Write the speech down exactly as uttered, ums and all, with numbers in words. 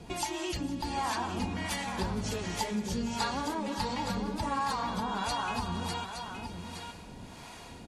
情调，用千真情爱不到。